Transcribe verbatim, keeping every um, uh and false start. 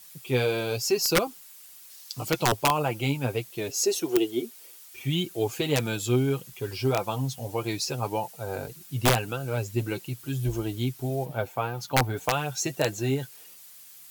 Donc, euh, c'est ça. En fait, on part la game avec euh, six ouvriers. Puis, au fil et à mesure que le jeu avance, on va réussir à avoir, euh, idéalement, là, à se débloquer plus d'ouvriers pour euh, faire ce qu'on veut faire, c'est-à-dire